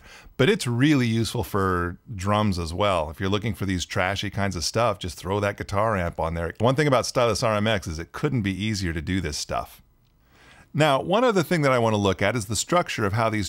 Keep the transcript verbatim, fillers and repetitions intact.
But it's really useful for drums as well. If you're looking for these trashy kinds of stuff, just throw that guitar amp on there. One thing about Stylus R M X is it couldn't be easier to do this stuff. Now, one other thing that I want to look at is the structure of how these